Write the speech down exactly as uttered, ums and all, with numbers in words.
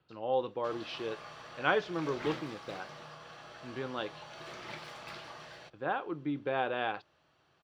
and all the Barbie shit. And I just remember looking at that and being like, that would be badass